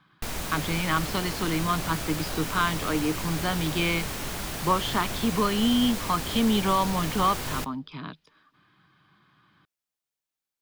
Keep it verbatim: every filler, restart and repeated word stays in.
همچنین امثال سلیمان فصل بیست و پنج آیه پانزده میگه با شکیبایی حاکمی را مجاب توان کرد.